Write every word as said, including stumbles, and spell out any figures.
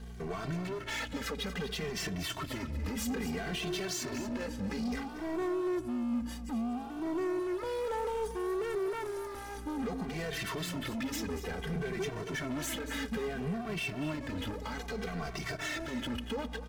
oamenilor le făcea plăcere să discute despre ea și chiar să râdă de ea. Locul ei ar fi fost într-o piesă de teatru, deoarece mătușa noastră trăia numai și numai pentru artă dramatică, pentru tot